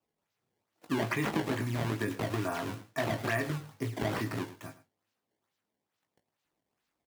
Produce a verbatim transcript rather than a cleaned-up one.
La cresta terminale del tabularo era breve e quasi dritta.